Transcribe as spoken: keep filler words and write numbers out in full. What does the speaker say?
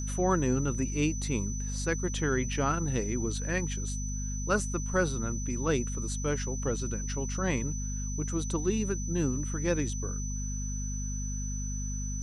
Forenoon of the eighteenth, Secretary John Hay was anxious lest the president be late for the special presidential train, which was to leave at noon for Gettysburg.